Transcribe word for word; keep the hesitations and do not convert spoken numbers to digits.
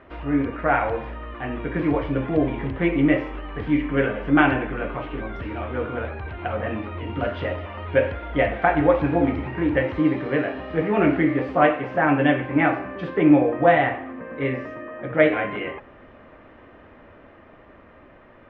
through the crowd, and because you're watching the ball, you completely miss the huge gorilla. It's a man in a gorilla costume, obviously, you know, a real gorilla that would end in bloodshed. But yeah, the fact you're watching the ball means you completely don't see the gorilla. So if you want to improve your sight, your sound and everything else, just being more aware is a great idea.